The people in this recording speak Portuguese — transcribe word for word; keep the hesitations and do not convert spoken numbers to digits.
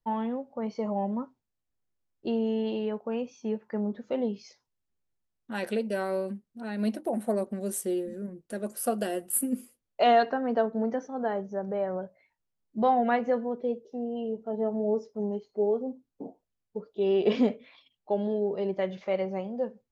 sonho conhecer Roma e eu conheci, eu fiquei muito feliz. Ai, que legal. Ai, muito bom falar com você, viu? Tava com saudades. É, eu também tava com muita saudade, Isabela. Bom, mas eu vou ter que fazer almoço pro meu esposo, porque como ele tá de férias ainda.